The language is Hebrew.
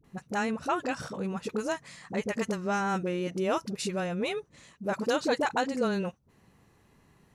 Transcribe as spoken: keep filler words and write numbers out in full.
שנתיים אחר כך, או משהו כזה, הייתה כתבה בידיעות בשבעה ימים, והכותרת שלה הייתה, אל תתלוננו.